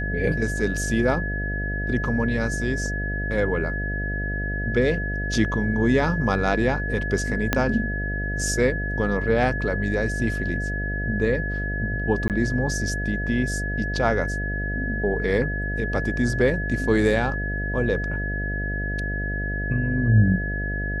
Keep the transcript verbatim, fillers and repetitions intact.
Ver. Es el SIDA, tricomoniasis, ébola. B, chikungunya, malaria, herpes genital. C, gonorrea, clamidia y sífilis. D, botulismo, cistitis y chagas. O E, hepatitis B, tifoidea o lepra.